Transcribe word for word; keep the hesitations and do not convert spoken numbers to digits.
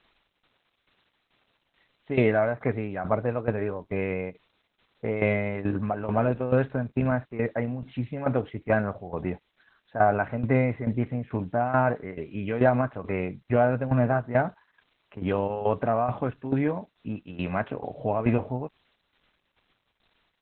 Sí, la verdad es que sí. Aparte de lo que te digo, que eh, el ma- lo malo de todo esto encima es que hay muchísima toxicidad en el juego, tío. O sea, la gente se empieza a insultar eh, y yo ya, macho, que yo ahora tengo una edad ya que yo trabajo, estudio y, y macho, juego a videojuegos.